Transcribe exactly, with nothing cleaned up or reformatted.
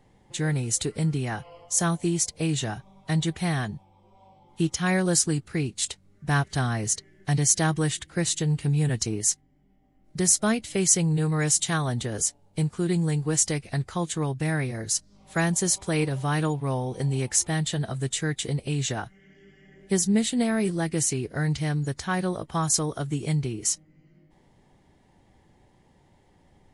journeys to India, Southeast Asia, and Japan. He tirelessly preached, baptized, and established Christian communities. Despite facing numerous challenges, including linguistic and cultural barriers, Francis played a vital role in the expansion of the Church in Asia. His missionary legacy earned him the title Apostle of the Indies.